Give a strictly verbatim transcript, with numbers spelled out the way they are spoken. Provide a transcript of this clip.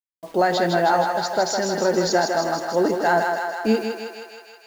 El Pla General està sent revisat en l'actualitat i